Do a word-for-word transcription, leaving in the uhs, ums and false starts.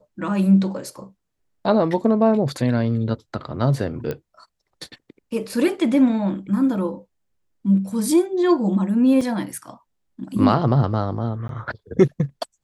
ライン とかですか？あの、僕の場合はもう普通に ライン だったかな、全部。え、それってでも、なんだろう。もう個人情報丸見えじゃないですか。まあ、いいのか。まあまあまあまあまあ。